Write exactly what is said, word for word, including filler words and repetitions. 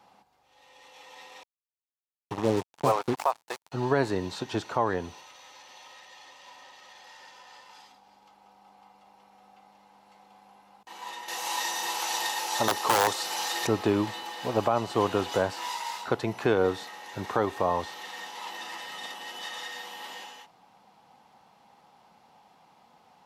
as well as plastic, plastic and resin such as corian. And of course, he'll do what the bandsaw does best, cutting curves and profiles.